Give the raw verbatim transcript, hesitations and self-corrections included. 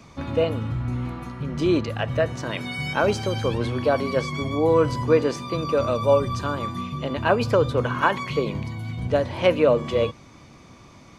Then, indeed, at that time, Aristotle was regarded as the world's greatest thinker of all time, and Aristotle had claimed that heavy objects